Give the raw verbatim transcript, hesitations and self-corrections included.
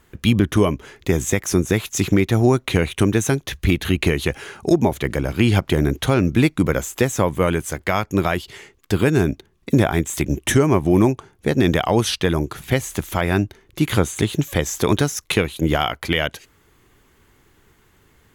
Bibelturm, der sechsundsechzig Meter hohe Kirchturm der Sankt Petri-Kirche. Oben auf der Galerie habt ihr einen tollen Blick über das Dessau-Wörlitzer Gartenreich. Drinnen, in der einstigen Türmerwohnung, werden in der Ausstellung Feste feiern die christlichen Feste und das Kirchenjahr erklärt.